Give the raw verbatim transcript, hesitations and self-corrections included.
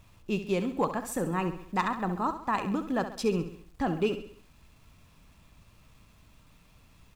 Ý kiến của các sở ngành đã đóng góp tại bước lập trình, thẩm định,